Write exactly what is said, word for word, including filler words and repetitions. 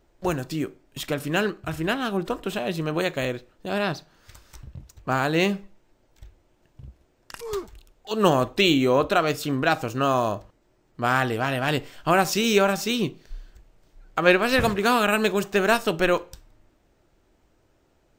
Bueno, tío, es que al final, al final hago el tonto, ¿sabes? Y me voy a caer, ya verás. Vale. Oh, no, tío, otra vez sin brazos, no. Vale, vale, vale. Ahora sí, ahora sí. A ver, va a ser complicado agarrarme con este brazo, pero...